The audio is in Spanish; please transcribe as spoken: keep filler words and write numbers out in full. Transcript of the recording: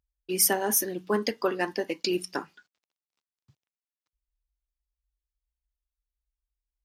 Realizadas en el puente colgante de Clifton.